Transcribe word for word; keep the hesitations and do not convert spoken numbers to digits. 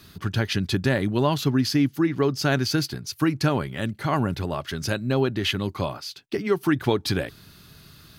Protection Today will also receive free roadside assistance, free towing, and car rental options at no additional cost. Get your free quote today.